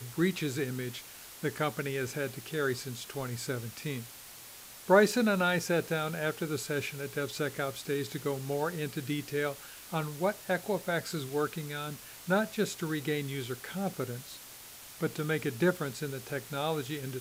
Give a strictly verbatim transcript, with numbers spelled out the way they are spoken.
breaches image the company has had to carry since twenty seventeen. Bryson and I sat down after the session at DevSecOps Days to go more into detail on what Equifax is working on, not just to regain user confidence, but to make a difference in the technology and